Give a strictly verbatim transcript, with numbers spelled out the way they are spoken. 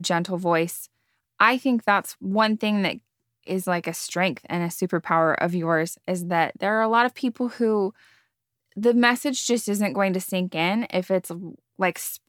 gentle voice. I think that's one thing that is like a strength and a superpower of yours, is that there are a lot of people who the message just isn't going to sink in if it's like